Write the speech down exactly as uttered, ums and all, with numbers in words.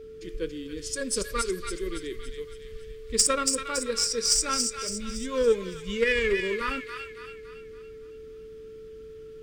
cittadini e senza fare ulteriore debito, che saranno pari a sessanta milioni di euro l'anno